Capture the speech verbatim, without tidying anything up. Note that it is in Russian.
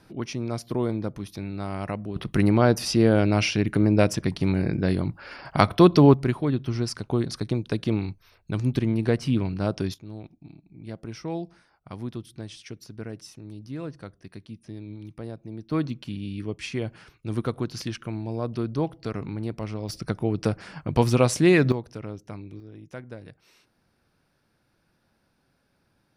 очень настроен, допустим, на работу, принимает все наши рекомендации, какие мы даем. А кто-то вот приходит уже с, какой, с каким-то таким внутренним негативом, да, то есть, ну, я пришел, а вы тут, значит, что-то собираетесь мне делать, как-то какие-то непонятные методики, и вообще, ну, вы какой-то слишком молодой доктор, мне, пожалуйста, какого-то повзрослее доктора, там, и так далее.